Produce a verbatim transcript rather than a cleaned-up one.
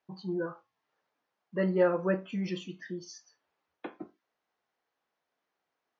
continua. Dahlia, vois-tu, je suis triste.